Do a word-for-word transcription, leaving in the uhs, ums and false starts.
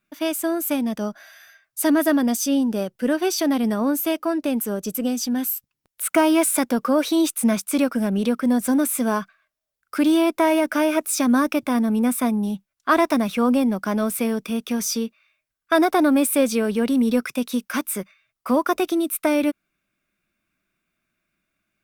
フェイス音声など、様々なシーンでプロフェッショナルな音声コンテンツを実現します。使いやすさと高品質な出力が魅力のゾノスは、クリエイターや開発者、マーケターの皆さんに新たな表現の可能性を提供し、あなたのメッセージをより魅力的かつ効果的に伝える